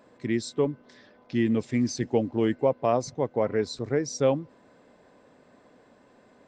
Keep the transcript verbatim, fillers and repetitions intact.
Cristo, que no fim se conclui com a Páscoa, com a ressurreição.